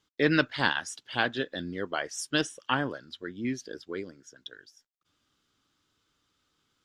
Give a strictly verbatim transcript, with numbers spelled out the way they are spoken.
In the past, Paget and nearby Smiths Islands were used as whaling centres.